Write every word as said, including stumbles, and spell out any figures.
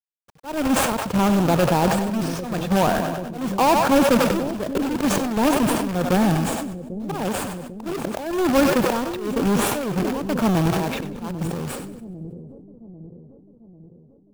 Not only soft Italian leather bags, there's so much more. There's all kinds of fifty to eighty percent less in similar brands. Plus, it is only worth the factories that use safe and ethical manufacturing practices.